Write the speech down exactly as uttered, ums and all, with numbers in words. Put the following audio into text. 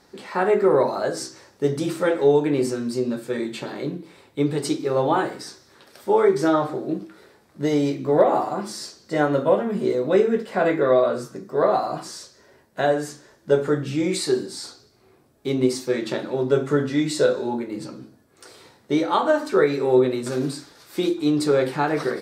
categorise the different organisms in the food chain in particular ways. For example, the grass down the bottom here, we would categorise the grass as the producers in this food chain, or the producer organism. The other three organisms fit into a category.